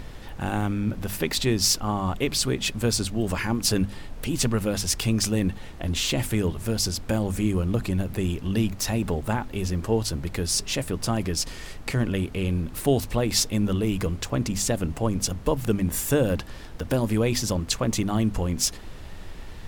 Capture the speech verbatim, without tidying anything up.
Um, the fixtures are Ipswich versus Wolverhampton, Peterborough versus Kings Lynn, and Sheffield versus Bellevue. And looking at the league table, that is important because Sheffield Tigers currently in fourth place in the league on twenty-seven points. Above them in third, the Bellevue Aces on twenty-nine points.